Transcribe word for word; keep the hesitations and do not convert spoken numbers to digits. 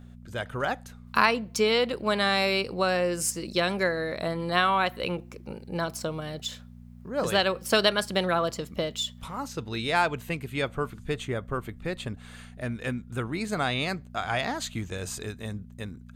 Is that correct? I did when I was younger, and now I think not so much. Really? Is that a, so that must have been relative pitch. Possibly, yeah. I would think if you have perfect pitch, you have perfect pitch, and and, and the reason I am, I ask you this, and and